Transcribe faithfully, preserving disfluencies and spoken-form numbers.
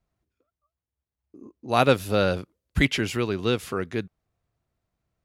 A lot of, uh, preachers really live for a good